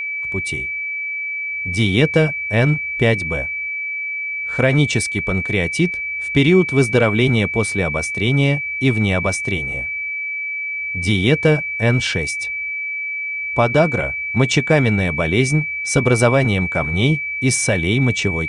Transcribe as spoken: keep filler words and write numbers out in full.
путей. Диета эн пять бэ. Хронический панкреатит в период выздоровления после обострения и вне обострения. Диета эн шесть. Подагра – мочекаменная болезнь с образованием камней из солей мочевой